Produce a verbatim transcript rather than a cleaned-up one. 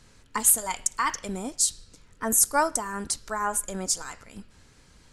I select Add Image and scroll down to Browse Image Library.